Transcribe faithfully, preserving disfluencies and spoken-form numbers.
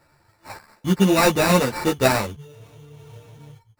You can lie down or sit down.